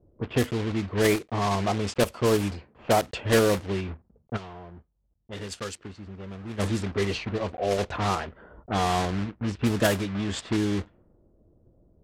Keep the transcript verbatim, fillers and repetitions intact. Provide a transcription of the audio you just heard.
particularly great. Um, I mean, Steph Curry shot terribly um, in his first preseason game, and we know he's the greatest shooter of all time. Um, these people got to get used to